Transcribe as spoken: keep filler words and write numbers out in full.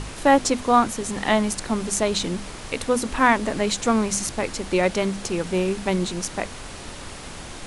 Furtive glances and earnest conversation, it was apparent that they strongly suspected the identity of the avenging spectre.